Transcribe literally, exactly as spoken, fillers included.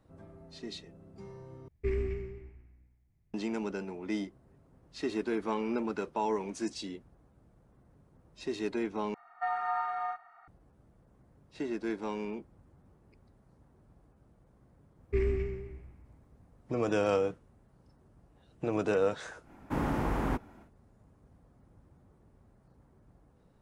谢谢。曾经那么的努力，谢谢对方那么的包容自己，谢谢对方，谢谢对方那么的，那么的。